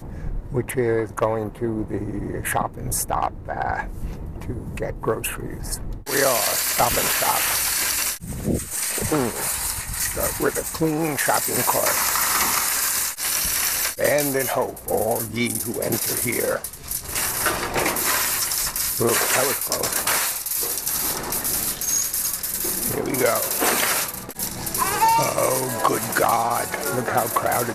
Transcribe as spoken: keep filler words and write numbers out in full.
which is going to the Shop and Stop uh, to get groceries. We are Stop and Shop. Mm. Start with a clean shopping cart. Stand in hope, all ye who enter here. Ooh, that was close. Here we go. Oh, good God. Look how crowded